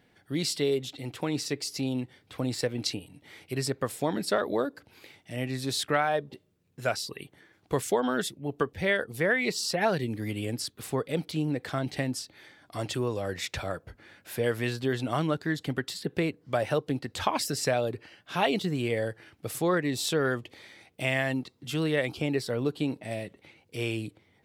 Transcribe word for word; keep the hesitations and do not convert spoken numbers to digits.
restaged in twenty sixteen twenty seventeen. It is a performance artwork, and it is described thusly. Performers will prepare various salad ingredients before emptying the contents onto a large tarp. Fair visitors and onlookers can participate by helping to toss the salad high into the air before it is served. And Julia and Candace are looking at a